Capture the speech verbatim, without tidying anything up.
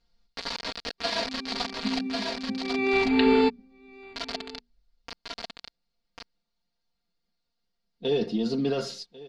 Evet, yazın biraz